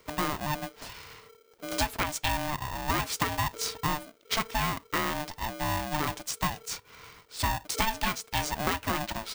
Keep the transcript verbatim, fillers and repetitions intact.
uh, difference in life standards of Czechia and uh, the United States. So today's guest is Michael Andrews.